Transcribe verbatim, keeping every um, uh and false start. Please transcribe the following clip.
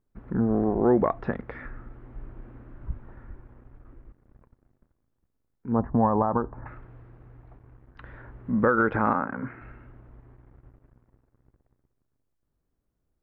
Robot tank. Much more elaborate. Burger time.